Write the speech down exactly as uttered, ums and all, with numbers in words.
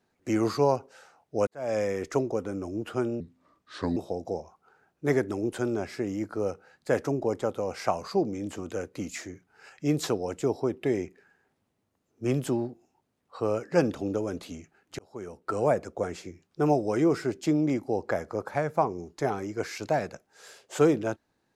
比如说我在中国的农村生活过，那个农村呢是一个在中国叫做少数民族的地区，因此我就会对民族和认同的问题就会有格外的关心。那么我又是经历过改革开放这样一个时代的，所以呢